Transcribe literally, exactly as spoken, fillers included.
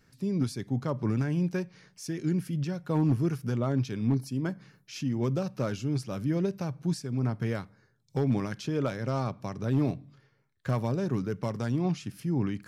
Stindu-se cu capul înainte, se înfigea ca un vârf de lance în mulțime și, odată ajuns la Violeta, puse mâna pe ea. Omul acela era Pardaion. Cavalerul de Pardaion și fiul lui